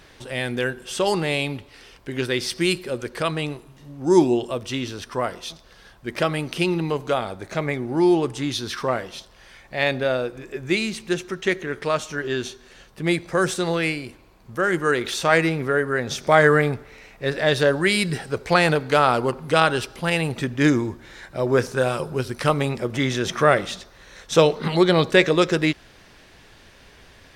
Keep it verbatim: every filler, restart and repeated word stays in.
And they're so named because they speak of the coming rule of Jesus Christ, the coming kingdom of God, the coming rule of Jesus Christ. And uh, these, this particular cluster is, to me personally, very, very exciting, very, very inspiring. As, as I read the plan of God, what God is planning to do uh, with, uh, with the coming of Jesus Christ. So we're going to take a look at these.